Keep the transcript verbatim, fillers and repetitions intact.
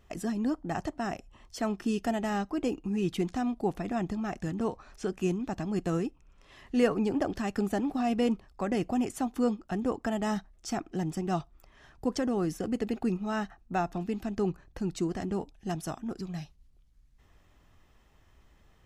giữa hai nước đã thất bại, trong khi Canada quyết định hủy chuyến thăm của phái đoàn thương mại tới Ấn Độ dự kiến vào tháng mười tới. Liệu những động thái cứng rắn của hai bên có đẩy quan hệ song phương Ấn Độ-Canada chạm lằn ranh đỏ? Cuộc trao đổi giữa biên tập viên Quỳnh Hoa và phóng viên Phan Tùng thường trú tại Ấn Độ làm rõ nội dung này.